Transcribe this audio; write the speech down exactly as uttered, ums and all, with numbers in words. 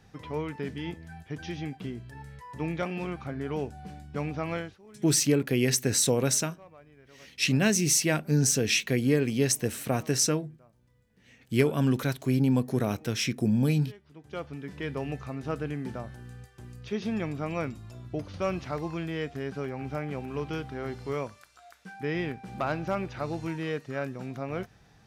Spus el că este soră sa? Și n-a zis ea însăși că el este frate său? Eu am lucrat cu inimă curată și cu mâini. 최신 영상은 옥선 자구 분리에 대해서 영상이 업로드되어 있고요. 내일 만상 자구 분리에 대한 영상을